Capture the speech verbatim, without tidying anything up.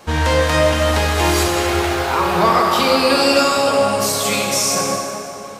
I'm walking alone.